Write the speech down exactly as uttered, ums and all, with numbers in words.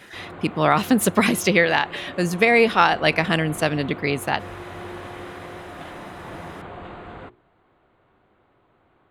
People are often surprised to hear that. It was very hot, like one hundred seventy degrees that